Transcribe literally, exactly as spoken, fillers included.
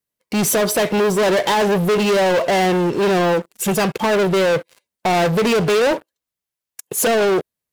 the Substack newsletter as a video, and, you know, since I'm part of their uh, video beta. So